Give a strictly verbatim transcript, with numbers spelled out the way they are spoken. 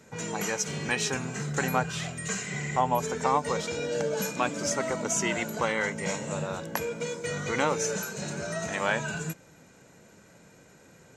I guess mission pretty much almost accomplished. Might just hook up a C D player again, but uh, who knows? Anyway.